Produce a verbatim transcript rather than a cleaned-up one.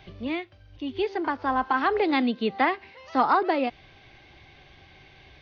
Kiki sempat salah paham dengan Nikita soal bayar.